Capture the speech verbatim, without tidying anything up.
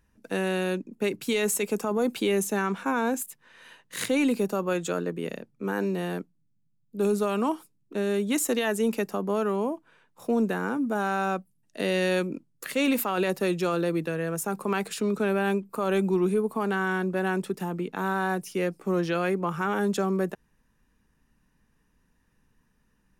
پی اس کتابای پی اس هم هست، خیلی کتابای جالبیه. من دو هزار و نه یه سری از این کتابا رو خوندم و خیلی فعالیت‌های جالبی داره. مثلا کمکشون میکنه برن کار گروهی بکنن، برن تو طبیعت، یه پروژه‌ای با هم انجام بدن.